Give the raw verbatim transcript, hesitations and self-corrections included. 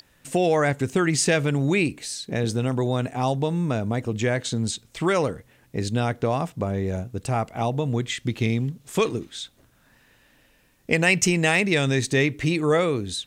Four, after thirty-seven weeks as the number one album, uh, Michael Jackson's Thriller is knocked off by uh, the top album, which became Footloose. In nineteen ninety, on this day, Pete Rose